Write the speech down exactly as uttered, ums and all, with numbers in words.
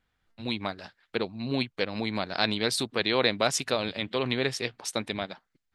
Muy mala, pero muy, pero muy mala. A nivel superior, en básica, en en todos los niveles es bastante mala.